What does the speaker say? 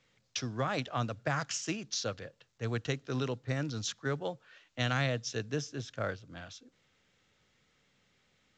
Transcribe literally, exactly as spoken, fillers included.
to write on the back seats of it. They would take the little pens and scribble. And I had said, this, this car is massive.